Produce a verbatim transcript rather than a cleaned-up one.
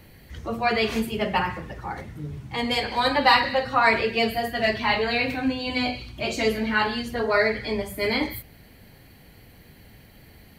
before they can see the back of the card. And then on the back of the card, it gives us the vocabulary from the unit. It shows them how to use the word in the sentence.